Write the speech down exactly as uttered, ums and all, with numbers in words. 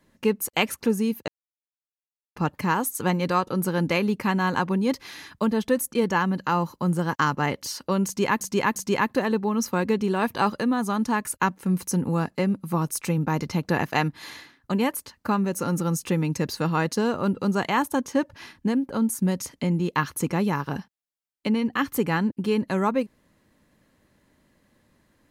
gibt's exklusiv Podcasts. Wenn ihr dort unseren Daily-Kanal abonniert, unterstützt ihr damit auch unsere Arbeit. Und die, Akt, die, Akt, die aktuelle Bonusfolge, die läuft auch immer sonntags ab fünfzehn Uhr im Wordstream bei Detektor F M. Und jetzt kommen wir zu unseren Streaming-Tipps für heute. Und unser erster Tipp nimmt uns mit in die achtziger Jahre. In den achtzigern gehen Aerobic